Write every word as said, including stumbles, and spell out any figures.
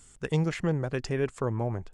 The Englishman meditated for a moment.